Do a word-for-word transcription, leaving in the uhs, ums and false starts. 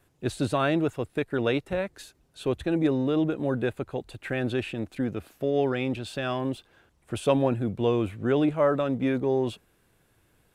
It's designed with a thicker latex, so it's going to be a little bit more difficult to transition through the full range of sounds for someone who blows really hard on bugles